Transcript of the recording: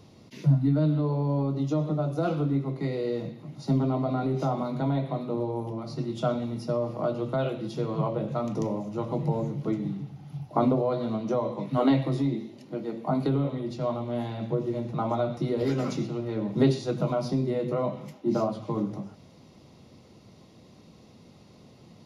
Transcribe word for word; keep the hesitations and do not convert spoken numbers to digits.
A livello di gioco d'azzardo dico che sembra una banalità, ma anche a me quando a sedici anni iniziavo a giocare dicevo vabbè tanto gioco poco e poi quando voglio non gioco. Non è così, perché anche loro mi dicevano a me poi diventa una malattia e io non ci credevo. Invece se tornassi indietro gli davo ascolto.